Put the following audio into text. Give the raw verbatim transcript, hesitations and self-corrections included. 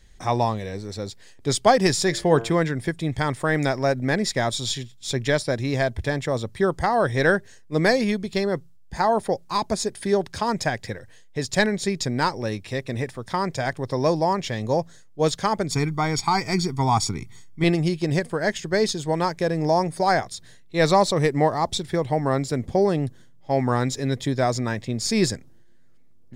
how long it is. It says, despite his six foot four, two hundred fifteen pound frame that led many scouts to su suggest that he had potential as a pure power hitter, LeMahieu became a powerful opposite field contact hitter. His tendency to not leg kick and hit for contact with a low launch angle was compensated by his high exit velocity, meaning he can hit for extra bases while not getting long flyouts. He has also hit more opposite field home runs than pulling home runs in the two thousand nineteen season.